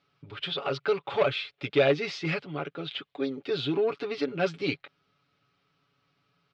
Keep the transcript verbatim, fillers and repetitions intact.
بہٕ چھُس آزکل خۄش تِکیازِ صحت مرکز چھُ کُنہِ تہِ ضروٗرتہٕ وِزِ نزدیٖک۔